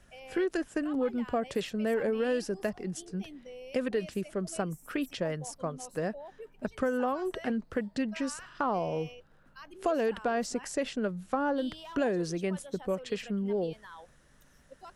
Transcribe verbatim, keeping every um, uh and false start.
Through the thin wooden partition there arose at that instant, evidently from some creature ensconced there, a prolonged and prodigious howl, followed by a succession of violent blows against the partition wall.